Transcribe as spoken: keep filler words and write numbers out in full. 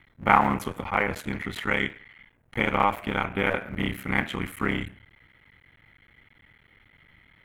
balance with the highest interest rate, pay it off, get out of debt, and be financially free.